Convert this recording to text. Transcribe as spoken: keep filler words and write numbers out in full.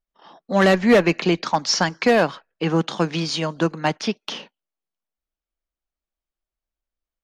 On l'a vu avec les trente-cinq heures et votre vision dogmatique.